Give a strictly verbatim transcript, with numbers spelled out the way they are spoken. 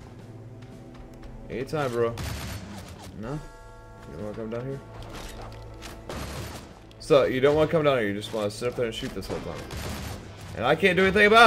Anytime, bro. No? You don't want to come down here? So, you don't want to come down here. You just want to sit up there and shoot this whole time. And I can't do anything about it.